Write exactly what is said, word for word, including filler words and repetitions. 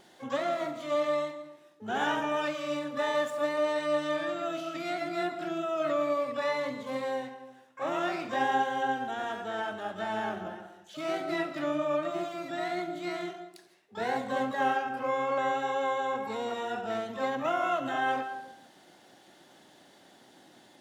Będzie na moim weselu, śpiewiem królu będzie. Oj dama, dama, dama, śpiewiem królu będzie. Będą tam królowie, będzie monarch.